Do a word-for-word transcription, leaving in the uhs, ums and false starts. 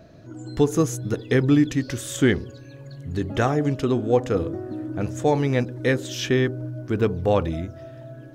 possess the ability to swim. They dive into the water and forming an S shape with a body